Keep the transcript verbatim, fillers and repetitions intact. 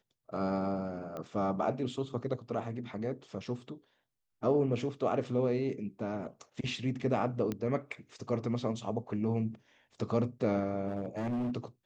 آه فبعدي بالصدفه كده، كنت رايح اجيب حاجات فشفته. اول ما شفته، عارف اللي هو ايه، انت في شريط كده عدى قدامك، افتكرت مثلا صحابك كلهم، افتكرت آه، يعني انت كنت